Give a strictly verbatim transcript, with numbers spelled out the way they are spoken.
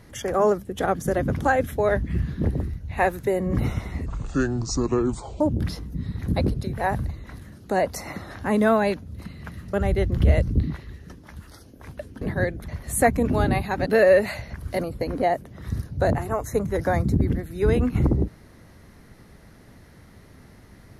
Actually, all of the jobs that I've applied for have been things that I've hoped I could do that. But I know I, when I didn't get heard second one, I haven't uh, anything yet, but I don't think they're going to be reviewing